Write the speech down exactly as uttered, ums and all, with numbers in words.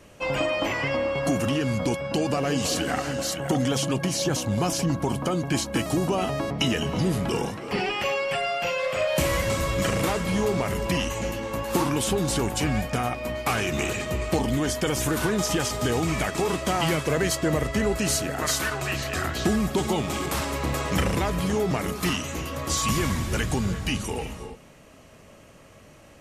Cubriendo toda la isla, con las noticias más importantes de Cuba y el mundo. Radio Martí, por los once ochenta A M, por nuestras frecuencias de onda corta y a través de martí noticias punto com. Radio Martí, siempre contigo.